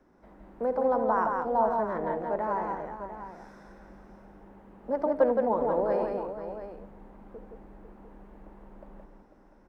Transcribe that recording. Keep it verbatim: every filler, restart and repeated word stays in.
ไม่ต้องลำบากเพื่อเราขนาดนั้นก็ได้ไม่ต้องเป็นห่วงเลย